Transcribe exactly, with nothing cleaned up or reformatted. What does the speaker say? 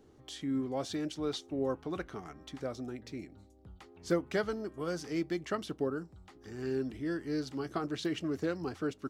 to Los Angeles for Politicon twenty nineteen. So Kevin was a big Trump supporter, and here is my conversation with him, my first